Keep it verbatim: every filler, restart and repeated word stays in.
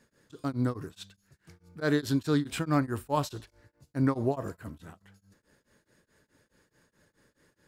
unnoticed. That is, until you turn on your faucet and no water comes out.